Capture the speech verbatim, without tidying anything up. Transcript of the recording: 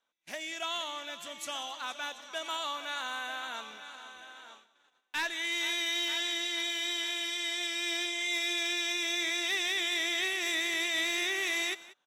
حیران تو تا ابد بمانم. علی